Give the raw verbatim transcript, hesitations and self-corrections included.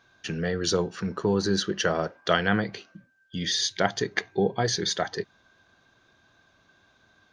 may result from causes which are dynamic, eustatic, or isostatic.